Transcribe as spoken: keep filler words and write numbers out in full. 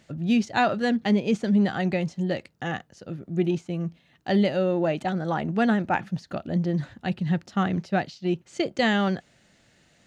of use out of them. And it is something that I'm going to look at sort of releasing a little way down the line when I'm back from Scotland and I can have time to actually sit down